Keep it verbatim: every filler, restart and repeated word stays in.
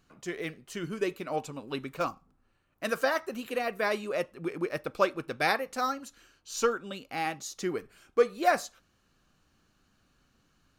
to in, to who they can ultimately become. And the fact that he can add value at at the plate with the bat at times certainly adds to it. But yes,